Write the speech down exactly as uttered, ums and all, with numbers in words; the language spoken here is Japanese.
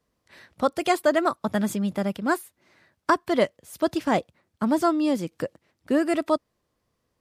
ポッドキャストでもお楽しみいただけます。Apple、Spotify、Amazon Music、Google ポッ